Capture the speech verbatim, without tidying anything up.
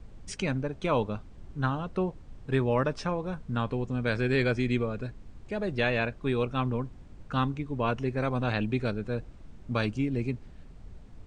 इसके अंदर क्या होगा, ना तो रिवॉर्ड अच्छा होगा ना तो वो तुम्हें पैसे देगा, सीधी बात है। क्या भाई जा यार कोई और काम ढूंढ, काम की कोई बात लेकर बंदा हेल्प भी कर देता है भाई की, लेकिन